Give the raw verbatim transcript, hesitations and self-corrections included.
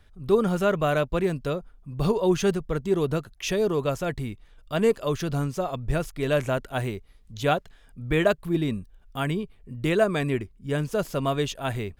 दोन हजार बारा पर्यंत बहुऔषध प्रतिरोधक क्षयरोगासाठी अनेक औषधांचा अभ्यास केला जात आहे, ज्यात बेडाक्विलीन आणि डेलामॅनिड यांचा समावेश आहे.